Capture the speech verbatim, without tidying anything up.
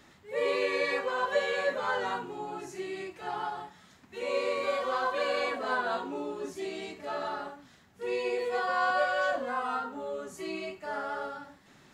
Viva, viva la musica, viva, viva la musica, viva la musica.